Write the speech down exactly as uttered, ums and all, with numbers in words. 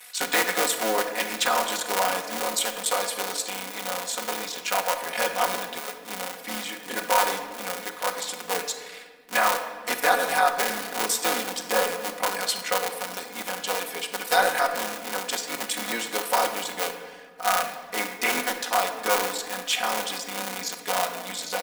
So David goes forward and he challenges Goliath, you uncircumcised Philistine, you know, somebody needs to chop off your head and I'm going to do it. You know, feed your, your body, you know, your carcass to the birds. Now, if that had happened, well, still even today, we'd probably have some trouble from the event jellyfish, but if that had happened, you know, just even two years ago, five years ago, um, a David type goes and challenges the enemies of God and uses that